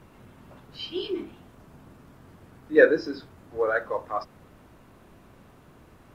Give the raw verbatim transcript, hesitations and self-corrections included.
Jiminy. Yeah, this is what I call pasta.